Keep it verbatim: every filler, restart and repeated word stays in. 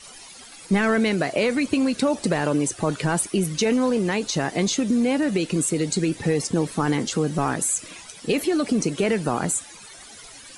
Now remember, everything we talked about on this podcast is general in nature and should never be considered to be personal financial advice. If you're looking to get advice,